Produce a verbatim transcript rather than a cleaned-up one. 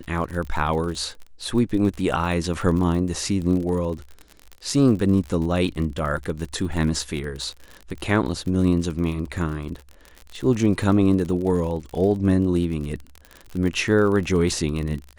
out her powers, sweeping with the eyes of her mind the seething world, seeing beneath the light and dark of the two hemispheres the countless millions of mankind, children coming into the world, old men leaving it, the mature rejoicing in it,